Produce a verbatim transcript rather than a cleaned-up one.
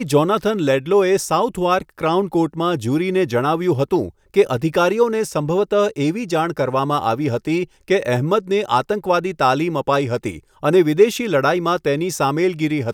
Jonathan લેડલોએ Southwark crown કોર્ટમાં જ્યુરીને જણાવ્યું હતું કે અધિકારીઓને સંભવતઃ એવી જાણ કરવામાં આવી હતી કે અહમદને આતંકવાદી તાલીમ અપાઈ હતી અને વિદેશી લડાઈમાં તેની સામેલગીરી હતી.